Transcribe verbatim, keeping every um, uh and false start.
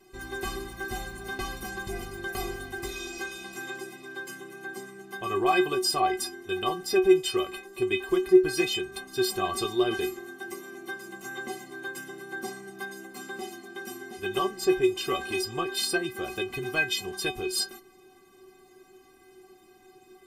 On arrival at site, the non-tipping truck can be quickly positioned to start unloading. The non-tipping truck is much safer than conventional tippers.